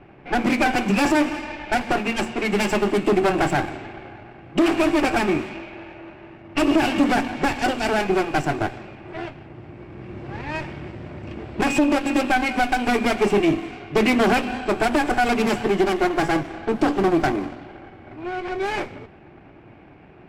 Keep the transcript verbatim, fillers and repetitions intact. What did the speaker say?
memberikan penjelasan tentang dinas perizinan satu pintu di Pamekasan. Jelaskan kepada kami, ada juga gak karu-karuan di Pamekasan, Pak. Langsung buat itu kami datang gaya ke sini. Jadi mohon kepada kepala dinas perizinan Pamekasan untuk menemui kami.